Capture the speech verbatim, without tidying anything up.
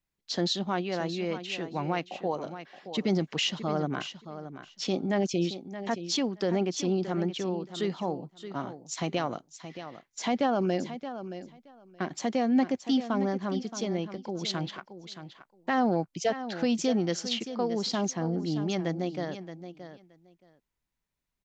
城市化越来越去往外扩了，就变成不适合了嘛。监那个监狱，他旧的那个监狱，他们就最后啊拆掉了，拆掉了，拆掉了没有？拆掉了没有？啊，拆掉那个地方呢，他们就建了一个购物商场。但我比较推荐你的是去购物商场里面的那个。